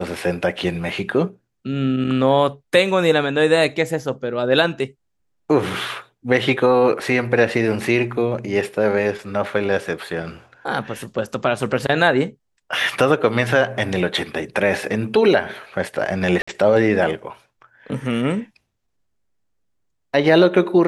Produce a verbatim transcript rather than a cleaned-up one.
los sesenta aquí en México. Mm, No tengo ni la menor idea de qué es eso, pero adelante. Uf, México siempre ha sido un circo y esta vez no fue la excepción. Ah, por supuesto, para sorpresa de nadie. Todo comienza en el ochenta y tres, en Tula, está en el estado de Hidalgo. Ujú. Allá lo que ocurre